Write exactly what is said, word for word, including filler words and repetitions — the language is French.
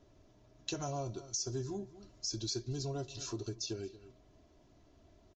Camarades, savez-vous, c'est de cette maison-là qu'il faudrait tirer.